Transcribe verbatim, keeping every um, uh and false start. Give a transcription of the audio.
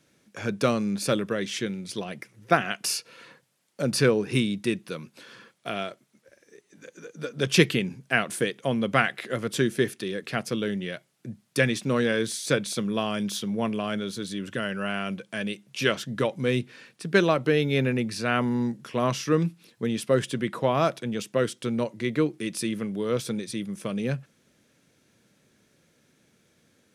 had done celebrations like that until he did them. Uh, the, the chicken outfit on the back of a two fifty at Catalunya. Denis Noyes said some lines, some one-liners as he was going around, and it just got me. It's a bit like being in an exam classroom when you're supposed to be quiet and you're supposed to not giggle. It's even worse and it's even funnier.